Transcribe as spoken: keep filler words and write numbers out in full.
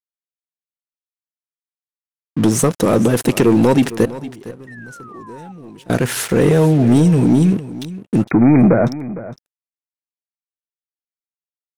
بالظبط، وقعد بقى يفتكر الماضي بتاعه ويقابل الناس القدام ومش عارف ريا ومين ومين ومين انتوا مين بقى.